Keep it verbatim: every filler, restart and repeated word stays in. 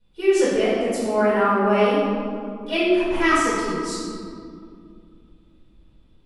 Here's a bit that's more in our way. Incapacities.